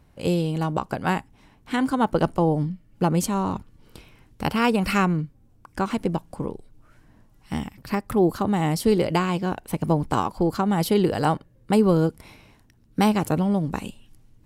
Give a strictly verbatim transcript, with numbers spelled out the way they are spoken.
เองลองบอกกันว่าห้ามเข้ามาเปิดกระโปรงเราไม่ชอบแต่ถ้ายังทำก็ให้ไปบอกครูถ้าครูเข้ามาช่วยเหลือได้ก็ใส่กระโปรงต่อครูเข้ามาช่วยเหลือแล้วไม่เวิร์กแม่ก็จะต้องลงไป